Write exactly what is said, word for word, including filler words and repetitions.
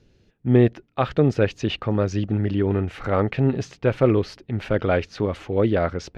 Mit achtundsechzig Komma sieben Millionen Franken ist der Verlust im Vergleich zur Vorjahresperiode